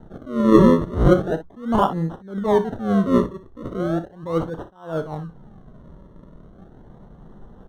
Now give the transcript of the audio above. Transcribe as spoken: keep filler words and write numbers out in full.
There's two mountains midway between these food and those with scholars on.